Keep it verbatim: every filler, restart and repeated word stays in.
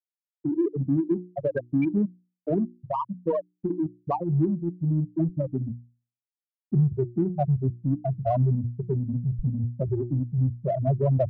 B ist aber dagegen und verantwortlich für zwei Mülldeponien untergemischt. Im Prinzip haben sich die Agrarministerin diesen verboten, nicht zu einer Sonderung.